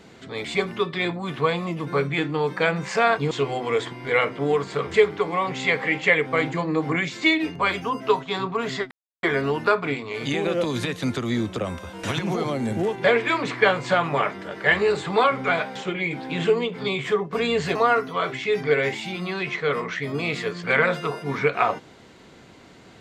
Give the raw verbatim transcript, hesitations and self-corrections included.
Все, кто требует войны до победного конца, несут образ миротворцев. Те, кто громче всех кричали «пойдем на Брюссель», пойдут только не на Брюссель, а на удобрение. Я готов взять интервью у Трампа в любой момент. Дождемся конца марта. Конец марта сулит изумительные сюрпризы. Март вообще для России не очень хороший месяц, гораздо хуже августа.